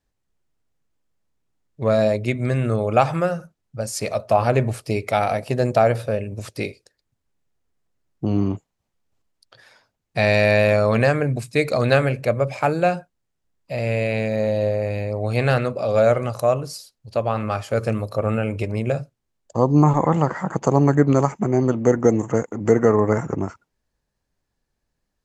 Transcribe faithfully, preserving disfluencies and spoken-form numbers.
واجيب منه لحمة بس يقطعها لي بفتيك، ع- اكيد انت عارف البفتيك. امم. آه ونعمل بفتيك او نعمل كباب حلة. آه وهنا هنبقى غيرنا خالص، وطبعا مع شوية المكرونة الجميلة. طب ما هقول لك حاجة، طالما جبنا لحمة نعمل برجر ورا- برجر ورايح دماغك.